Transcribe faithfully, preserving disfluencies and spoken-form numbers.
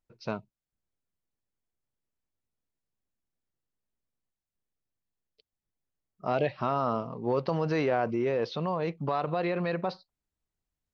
अच्छा। अरे हाँ, वो तो मुझे याद ही है। सुनो, एक बार बार यार मेरे पास